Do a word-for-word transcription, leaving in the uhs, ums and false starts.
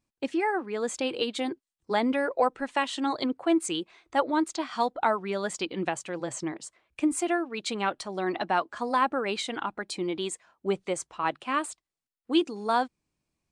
If you're a real estate agent, lender, or professional in Quincy that wants to help our real estate investor listeners, consider reaching out to learn about collaboration opportunities with this podcast. We'd love